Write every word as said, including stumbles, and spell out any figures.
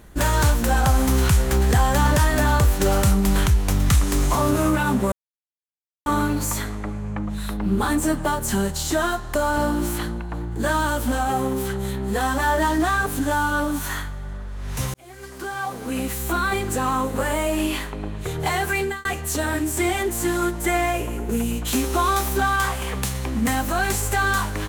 Love, love, la la la, love, love. All around we're arms, minds about touch above. Love, love, la la la, love, love. In the glow we find our way. Every night turns into day. We keep on flying, never stop.